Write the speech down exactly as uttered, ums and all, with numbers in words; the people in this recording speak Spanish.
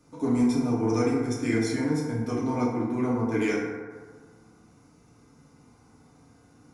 comienzan a abordar investigaciones en torno a la cultura material.